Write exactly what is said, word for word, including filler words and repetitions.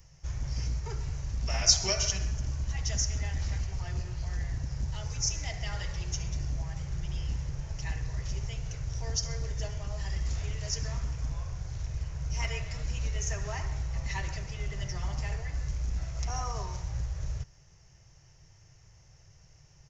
Last question. Hi, Jessica, down in front of the Hollywood Reporter. Um, we've seen that now that Game Changers won in many categories. Do you think Horror Story would have done well had it competed as a drama? Had it competed as a what? Had it competed in the drama category? Oh.